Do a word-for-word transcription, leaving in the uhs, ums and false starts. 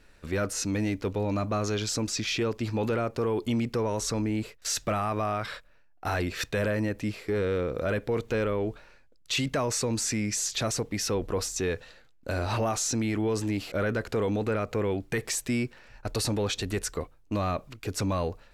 Viac menej to bolo na báze, že som si šiel tých moderátorov, imitoval som ich v správach, aj v teréne tých e, reportérov. Čítal som si z časopisov proste e, hlasmi rôznych redaktorov, moderátorov, texty a to som bol ešte decko. No a keď som mal